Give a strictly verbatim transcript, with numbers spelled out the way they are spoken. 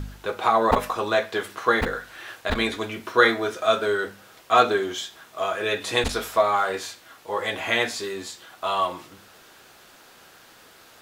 the power of collective prayer. That means when you pray with other others, uh, it intensifies or enhances um,